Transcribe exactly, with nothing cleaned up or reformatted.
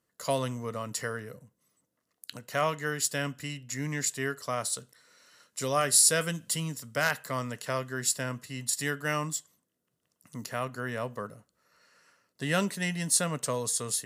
Collingwood, Ontario. A Calgary Stampede Junior Steer Classic. July seventeenth, back on the Calgary Stampede Steer Grounds in Calgary, Alberta. The Young Canadian Simmental Association